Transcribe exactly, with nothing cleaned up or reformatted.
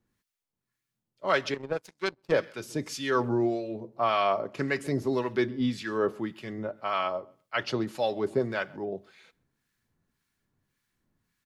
All right, Jamie, that's a good tip. The six-year rule uh, can make things a little bit easier if we can uh, actually fall within that rule.